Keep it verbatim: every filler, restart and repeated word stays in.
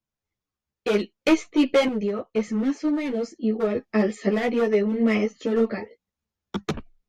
El estipendio es más o menos igual al salario de un maestro local.